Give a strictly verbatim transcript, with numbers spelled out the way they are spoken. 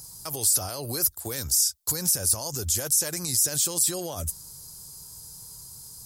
Travel style with Quince. Quince has all the jet-setting essentials you'll want.